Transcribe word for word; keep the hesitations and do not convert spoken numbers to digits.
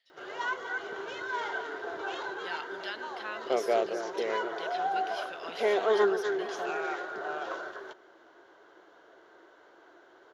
Ja, und dann kam oh es God, zu diesem Tag, und der kam wirklich für euch okay, voll aus dem Nichts.